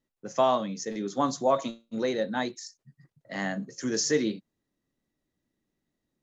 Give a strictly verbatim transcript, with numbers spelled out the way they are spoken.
the following. He said he was once walking late at night and through the city,